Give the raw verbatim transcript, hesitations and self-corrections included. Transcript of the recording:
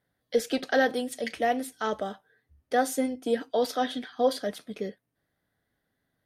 Es gibt allerdings ein kleines Aber, das sind die ausreichenden Haushaltsmittel.